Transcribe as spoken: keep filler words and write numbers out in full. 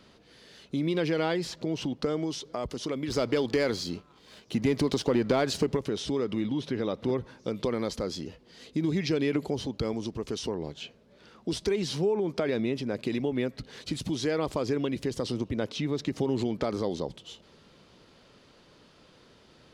Em Minas Gerais, consultamos a professora Mirzabel Derzi, que, dentre outras qualidades, foi professora do ilustre relator Antônio Anastasia. E no Rio de Janeiro, consultamos o professor Lodge. Os três, voluntariamente, naquele momento, se dispuseram a fazer manifestações opinativas que foram juntadas aos autos.